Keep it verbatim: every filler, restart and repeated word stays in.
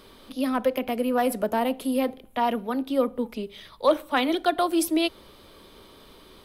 कि यहाँ पे कैटेगरी वाइज बता रखी है टायर वन की और टू की, और फाइनल कट ऑफ इसमें